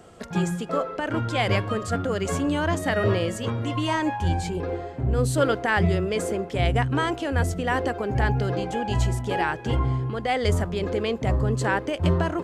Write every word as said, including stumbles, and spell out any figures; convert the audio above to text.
Artistico, parrucchieri acconciatori signora Saronnesi di via Antici. Non solo taglio e messa in piega, ma anche una sfilata con tanto di giudici schierati, modelle sapientemente acconciate e parrucchieri